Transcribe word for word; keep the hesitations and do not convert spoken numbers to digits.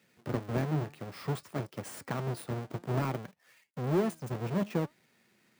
problemy, jakie oszustwa, jakie skamy są popularne. Jest w zależności od